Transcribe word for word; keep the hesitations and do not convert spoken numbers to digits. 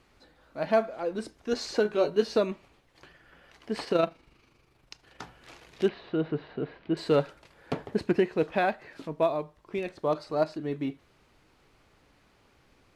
I have I, this this uh, got this um this uh this uh, this uh, this uh this particular pack of a Kleenex box lasted maybe